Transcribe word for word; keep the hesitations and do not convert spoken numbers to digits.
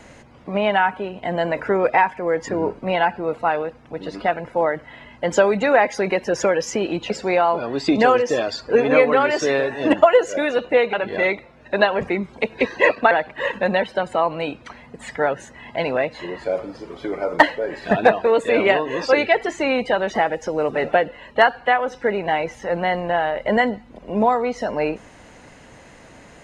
Miyazaki and then the crew afterwards who mm-hmm. Miyazaki would fly with, which mm-hmm. is Kevin Ford. And so we do actually get to sort of see each other. We all well, we see each notice, desk. We, we know where notice, sit and, notice who's a pig, not a yeah. pig, and that would be me. My wreck. And their stuff's all neat. It's gross. Anyway. See what happens. We'll see what happens in space. I know. We'll see. Yeah. yeah. We'll, we'll, see. Well, you get to see each other's habits a little bit, yeah. but that that was pretty nice. And then uh, and then more recently.